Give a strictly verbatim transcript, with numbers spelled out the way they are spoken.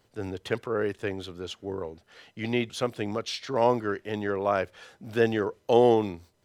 than the temporary things of this world. You need something much stronger in your life than your own